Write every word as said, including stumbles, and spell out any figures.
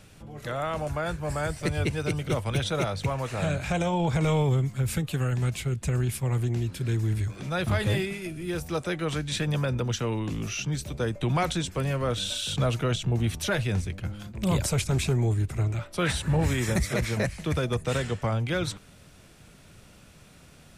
A, moment, moment, to nie, nie ten mikrofon. Jeszcze raz, one more time. Uh, hello, hello. Um, thank you very much, uh, Terry, for having me today with you. Najfajniej okay. jest dlatego, że dzisiaj nie będę musiał już nic tutaj tłumaczyć, ponieważ nasz gość mówi w trzech językach. No, ja. Coś tam się mówi, prawda? Coś mówi, więc będziemy tutaj do Terego po angielsku.